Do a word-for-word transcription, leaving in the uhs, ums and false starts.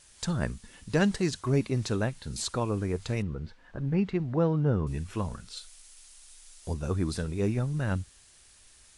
time, Dante's great intellect and scholarly attainment had made him well known in Florence, although he was only a young man.